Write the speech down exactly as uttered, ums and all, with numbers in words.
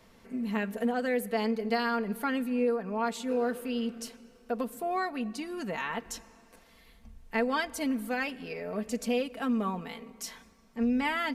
have others bend down in front of you and wash your feet. But before we do that, I want to invite you to take a moment. Imagine